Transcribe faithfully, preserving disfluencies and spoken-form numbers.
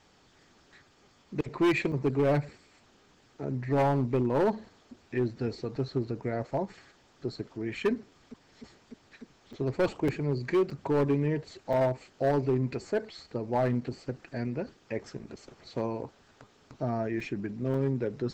The equation of the graph uh, drawn below is this. So this is the graph of this equation. So the first question is, give the coordinates of all the intercepts, the y-intercept and the x-intercept. So uh, you should be knowing that this